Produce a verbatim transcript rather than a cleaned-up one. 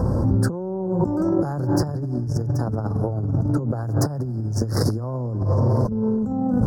تو برتری ز توهم، تو برتری ز خیال.